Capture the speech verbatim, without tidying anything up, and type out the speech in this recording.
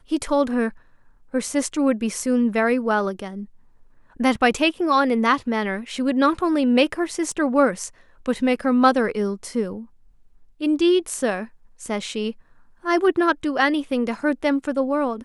He told her her sister would be soon very well again, that by taking on in that manner she would not only make her sister worse, but make her mother ill too. "Indeed, sir," says she, "I would not do anything to hurt them for the world.